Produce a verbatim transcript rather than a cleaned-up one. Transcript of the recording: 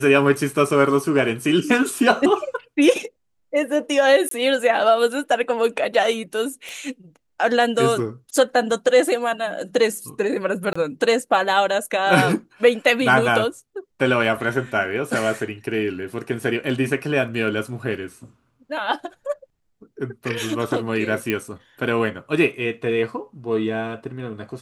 Sería muy chistoso verlos jugar en silencio. Sí, eso te iba a decir, o sea, vamos a estar como calladitos, hablando, Eso. soltando tres semanas, tres, tres semanas, perdón, tres palabras cada veinte Nada, minutos. te lo voy a presentar, ¿eh? O sea, va a ser increíble, porque en serio, él dice que le dan miedo las mujeres. Nada. Entonces va a ser muy Ok. gracioso. Pero bueno, oye, eh, te dejo, voy a terminar una cosa.